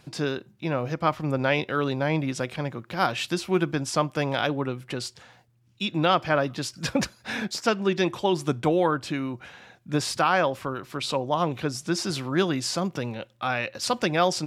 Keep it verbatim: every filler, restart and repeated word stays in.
to, you know, hip hop from the ni- early nineties, I kind of go, gosh, this would have been something I would have just eaten up had I just suddenly didn't close the door to this style for, for so long, because this is really something I something else